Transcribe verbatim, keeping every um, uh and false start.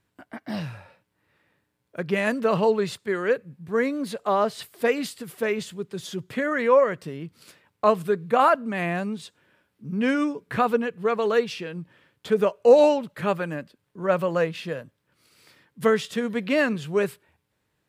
Again, the Holy Spirit brings us face to face with the superiority of the God-man's new covenant revelation to the old covenant revelation. Verse two begins with